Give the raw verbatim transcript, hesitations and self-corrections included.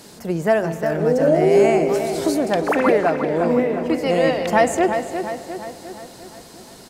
둘이 이사를 갔어요, 얼마 전에. 수술 잘 풀리라고. 휴지를 네. 잘 쓸?